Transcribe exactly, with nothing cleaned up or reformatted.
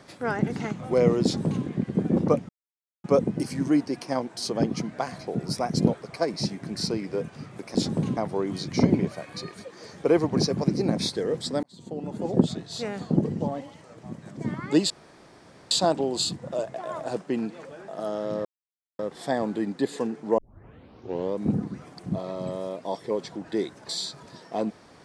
Right, okay. Whereas, but but if you read the accounts of ancient battles, that's not the case. You can see that the cavalry was extremely effective. But everybody said, well, they didn't have stirrups, so they must have fallen off the horses. Yeah. But by these saddles uh, have been uh, found in different um, uh, archaeological digs, and